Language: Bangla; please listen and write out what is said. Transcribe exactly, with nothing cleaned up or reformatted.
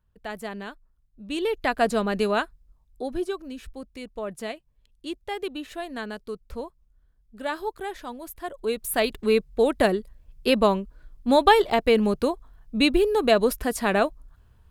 তা জানা, বিলের টাকা জমা দেওয়া, অভিযোগ নিষ্পত্তির পর্যায় ইত্যাদি বিষয়ে নানা তথ্য গ্রাহকরা সংস্থার ওয়েবসাইট ওয়েব পোর্টাল এবং মোবাইল অ্যাপের মতো বিভিন্ন ব্যবস্থা ছাড়াও